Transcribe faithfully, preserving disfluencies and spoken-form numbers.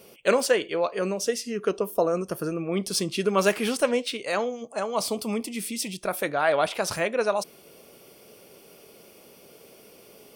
Eu não sei, eu, eu não sei se o que eu tô falando tá fazendo muito sentido, mas é que justamente é um, é um assunto muito difícil de trafegar. Eu acho que as regras, elas